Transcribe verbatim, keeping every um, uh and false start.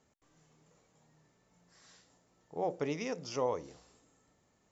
о привет джой